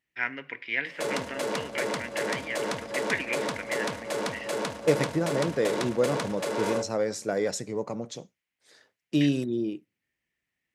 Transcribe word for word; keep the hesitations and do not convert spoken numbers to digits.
Ando porque ya le está preguntando todo prácticamente a la I A, ¿no? Entonces, es peligroso también a la misma vez. Efectivamente, y bueno, como tú bien sabes, la I A se equivoca mucho y